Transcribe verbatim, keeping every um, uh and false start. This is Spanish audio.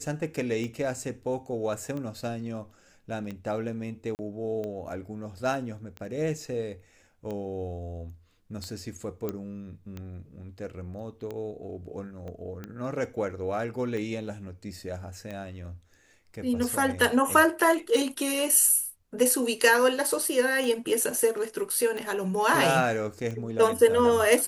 interesante que leí que hace poco o hace unos años lamentablemente hubo algunos daños, me parece, o no sé si fue por un, un- un terremoto o, o no, o no recuerdo, algo leí en las noticias hace años que Y no pasó falta, en, no en- falta el, el que es desubicado en la sociedad y empieza a hacer destrucciones a los Moai. Claro, que es muy Entonces, no, lamentable. es